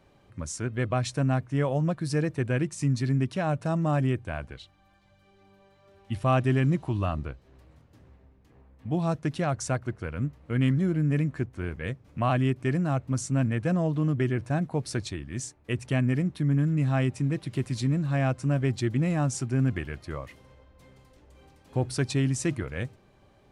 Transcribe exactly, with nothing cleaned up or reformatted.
ve başta nakliye olmak üzere tedarik zincirindeki artan maliyetlerdir ifadelerini kullandı. Bu hattaki aksaklıkların, önemli ürünlerin kıtlığı ve maliyetlerin artmasına neden olduğunu belirten Kopsaçelis, etkenlerin tümünün nihayetinde tüketicinin hayatına ve cebine yansıdığını belirtiyor. Kopsaçelis'e göre,